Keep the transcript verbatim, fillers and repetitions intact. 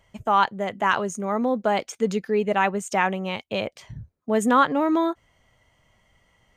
I thought that that was normal, but to the degree that I was doubting it, it was not normal.